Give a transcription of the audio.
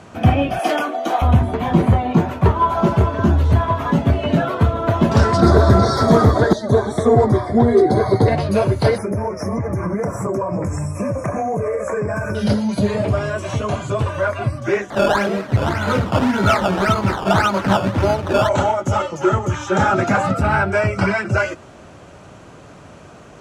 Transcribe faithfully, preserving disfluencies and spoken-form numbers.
I got some time, they ain't nothing like it.